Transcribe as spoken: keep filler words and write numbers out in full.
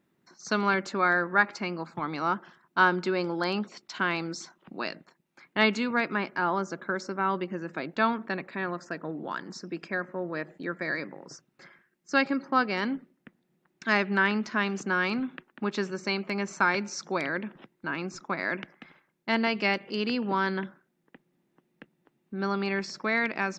similar to our rectangle formula, um, doing length times width. And I do write my L as a cursive L because if I don't, then it kind of looks like a one. So be careful with your variables. So I can plug in. I have nine times nine, which is the same thing as sides squared, nine squared. And I get eighty-one millimeters squared as